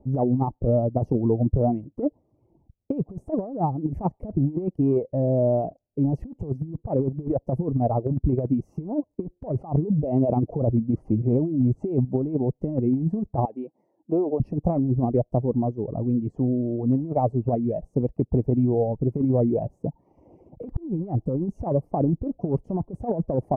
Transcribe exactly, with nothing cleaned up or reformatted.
usavo un'app da solo completamente, e questa cosa mi fa capire che eh, innanzitutto sviluppare per due piattaforme era complicatissimo e poi farlo bene era ancora più difficile, quindi se volevo ottenere i risultati dovevo concentrarmi su una piattaforma sola, quindi su, nel mio caso su iOS, perché preferivo, preferivo iOS. E quindi niente, ho iniziato a fare un percorso, ma questa volta l'ho fatto